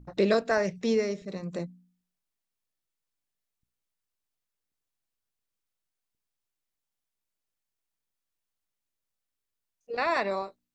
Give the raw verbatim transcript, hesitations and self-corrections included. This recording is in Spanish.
pelota despide diferente. Claro,